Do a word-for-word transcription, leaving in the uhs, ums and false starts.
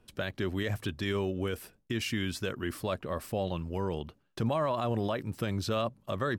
perspective, we have to deal with issues that reflect our fallen world. Tomorrow, I want to lighten things up. A very